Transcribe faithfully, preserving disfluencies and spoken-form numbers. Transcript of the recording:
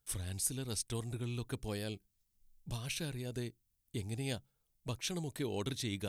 ഫ്രാൻസിലെ റെസ്റ്റോറന്റുകളിലൊക്കെ പോയാൽ ഭാഷ അറിയാതെ എങ്ങനെയാ ഭക്ഷണമൊക്കെ ഓഡർ ചെയ്യുക?